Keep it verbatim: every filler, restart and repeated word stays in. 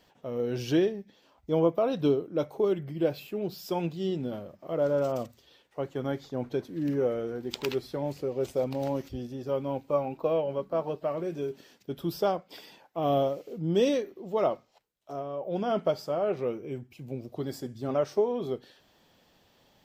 euh, G. Et on va parler de la coagulation sanguine. Oh là là là. Je crois qu'il y en a qui ont peut-être eu euh, des cours de sciences récemment et qui se disent « Ah non, pas encore, on ne va pas reparler de, de tout ça. Euh, » Mais voilà, euh, on a un passage, et puis bon, vous connaissez bien la chose.